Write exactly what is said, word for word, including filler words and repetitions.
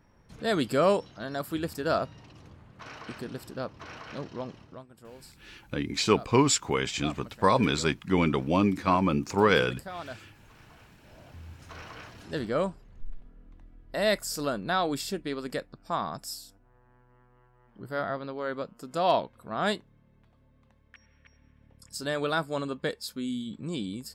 There we go. And now if we lift it up, we could lift it up. No, wrong, wrong controls. Now you can still oh. post questions, oh, but the problem is they go into one common thread. There we go. Excellent. Now we should be able to get the parts without having to worry about the dog, right? So then we'll have one of the bits we need.